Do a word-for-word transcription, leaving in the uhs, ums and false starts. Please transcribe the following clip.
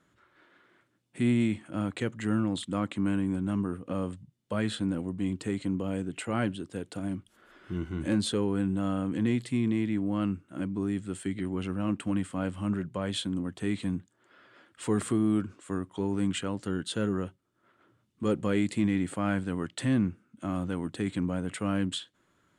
He uh, kept journals documenting the number of bison that were being taken by the tribes at that time. Mm-hmm. And so in uh, in eighteen eighty-one, I believe the figure was around twenty-five hundred bison were taken for food, for clothing, shelter, et cetera. But by eighteen eighty-five, there were ten uh, that were taken by the tribes.